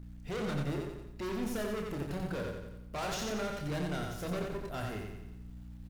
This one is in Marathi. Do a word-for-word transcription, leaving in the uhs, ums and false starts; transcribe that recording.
हे मंदिर तेविसावे तीर्थंकर पार्श्वनाथ यांना समर्पित आहे.